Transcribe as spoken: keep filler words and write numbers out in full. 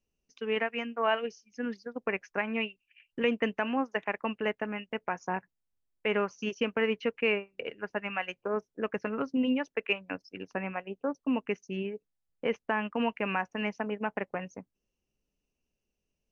estuviera viendo algo y sí se nos hizo súper extraño y lo intentamos dejar completamente pasar. Pero sí, siempre he dicho que eh, los animalitos, lo que son los niños pequeños y los animalitos, como que sí están como que más en esa misma frecuencia.